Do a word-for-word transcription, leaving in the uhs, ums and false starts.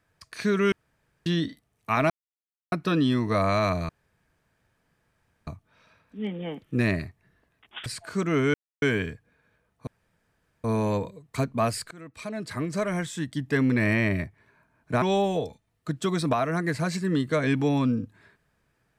마스크를 쓰지 않았던 이유가 네네. 네. 마스크를 어 마스크를 파는 장사를 할 수 있기 때문에 라고 그쪽에서 말을 한 게 사실입니까? 일본